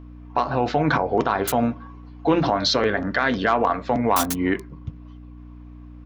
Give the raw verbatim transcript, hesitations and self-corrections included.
八號風球好大風，觀塘瑞寧街而家橫風橫雨